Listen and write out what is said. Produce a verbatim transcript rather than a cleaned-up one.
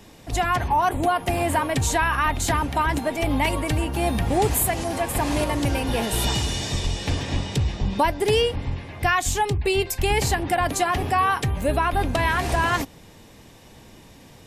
प्रचार और हुआ तेज। अमित शाह आज शाम पांच बजे नई दिल्ली के बूथ संयोजक सम्मेलन में लेंगे हिस्सा। बद्री काश्रम पीठ के शंकराचार्य का विवादित बयान का